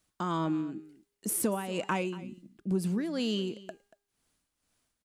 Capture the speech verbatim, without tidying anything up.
Um, so I, I was really